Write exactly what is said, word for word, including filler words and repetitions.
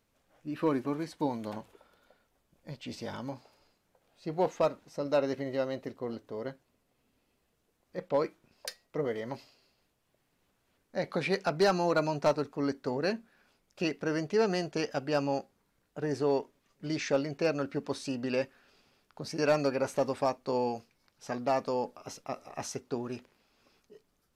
i fori corrispondono e ci siamo. Si può far saldare definitivamente il collettore e poi proveremo. Eccoci, abbiamo ora montato il collettore che preventivamente abbiamo reso liscio all'interno il più possibile, considerando che era stato fatto saldato a, a, a settori.